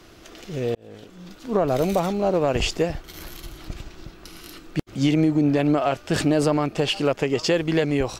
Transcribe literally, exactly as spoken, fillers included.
Ee, buraların bakımları var işte. yirmi günden mi artık ne zaman teşkilata geçer bilemiyor.